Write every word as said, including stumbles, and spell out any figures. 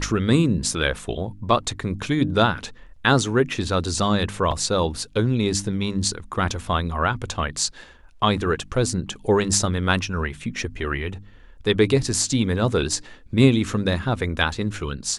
What remains, therefore, but to conclude that, as riches are desired for ourselves only as the means of gratifying our appetites, either at present or in some imaginary future period, they beget esteem in others merely from their having that influence,